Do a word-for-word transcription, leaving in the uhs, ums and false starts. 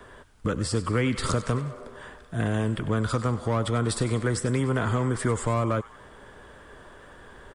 But this is a great khatam, and when Khatam Khwajagan is taking place, then even at home if you're far, like